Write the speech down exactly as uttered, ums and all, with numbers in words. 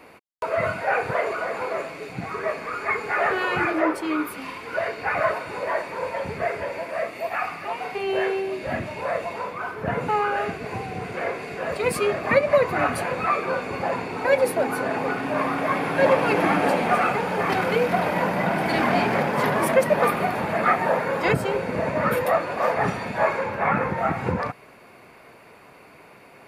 Ai, bonitinho. Jesse, ready for time. I just want to. Ready for time. Скажи, пожалуйста. Jesse.